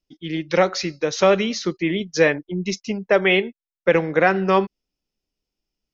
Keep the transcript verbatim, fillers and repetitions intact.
i l'hidròxid de sodi s'utilitzen indistintament per un gran nombre de